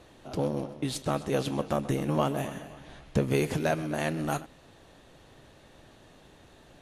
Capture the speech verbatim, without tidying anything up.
तू इज्जतां ते अजमतां देन वाला है। तो वेख लै मैं नक